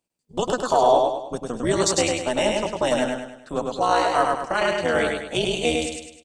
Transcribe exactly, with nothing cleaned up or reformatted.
Book a call with the Real Estate Financial Planner to apply our proprietary A D H